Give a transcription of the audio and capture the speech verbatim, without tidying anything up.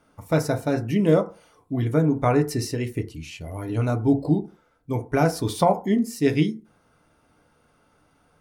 un face-à-face d'une heure où il va nous parler de ses séries fétiches. Alors, il y en a beaucoup, donc place aux cent une séries